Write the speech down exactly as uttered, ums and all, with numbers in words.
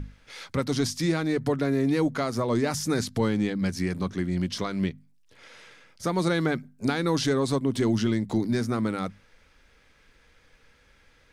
pretože stíhanie podľa nej neukázalo jasné spojenie medzi jednotlivými členmi. Samozrejme, najnovšie rozhodnutie u Žilinku neznamená